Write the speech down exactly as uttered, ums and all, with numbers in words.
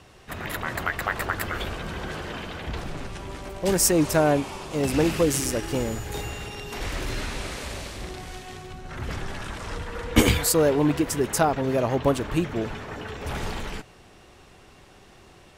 Come on, come on, come on, come on, come on. I want to save time in as many places as I can. So that when we get to the top and we got a whole bunch of people,